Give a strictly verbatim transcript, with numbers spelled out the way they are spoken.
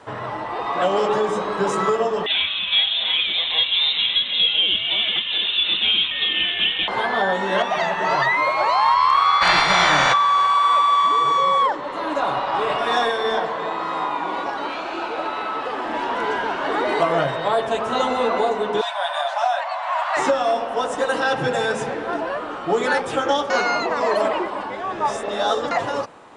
And we'll do this little... camera right here. Alright, like tell them what, what we're doing right now. Alright, so what's gonna happen is we're gonna turn off the...